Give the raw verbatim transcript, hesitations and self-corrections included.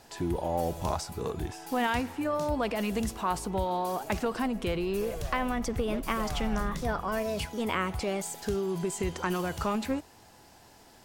to all possibilities. When I feel like anything's possible, I feel kind of giddy. I want to be an astronaut, an artist, an actress. To visit another country.